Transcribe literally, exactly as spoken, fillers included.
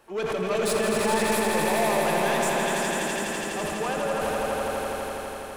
with the most impactful of all, and that's the message of whether